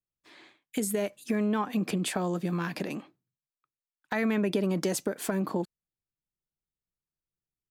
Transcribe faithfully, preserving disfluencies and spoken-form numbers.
is that you're not in control of your marketing. I remember getting a desperate phone call